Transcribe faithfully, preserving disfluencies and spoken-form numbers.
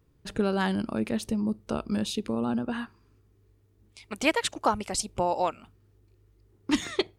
Jyväskyläläinen oikeasti, mutta myös sipoolainen vähän. No tietääks kukaan, mikä Sipoo on?